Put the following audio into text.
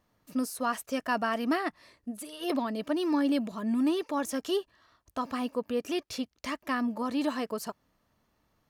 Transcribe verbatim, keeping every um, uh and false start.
आफ्नो स्वास्थ्यका बारेमा जे भने पनि मैले भन्नु नै पर्छ कि तपाईँको पेटले ठिकठाक काम गरिरहेको छ।